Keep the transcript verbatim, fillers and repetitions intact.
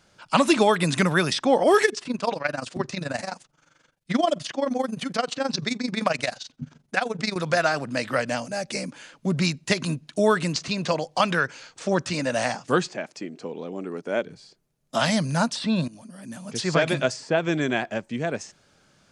I don't think Oregon's going to really score. Oregon's team total right now is fourteen and a half. You want to score more than two touchdowns? Be, be, be my guest. That would be what a bet I would make right now in that game, would be taking Oregon's team total under fourteen and a half. First half team total. I wonder what that is. I am not seeing one right now. Let's see if seven, I can. A seven and a half. If you had a